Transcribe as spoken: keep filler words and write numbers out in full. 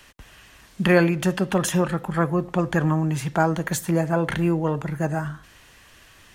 Realitza tot el seu recorregut pel terme municipal de Castellar del Riu al Berguedà.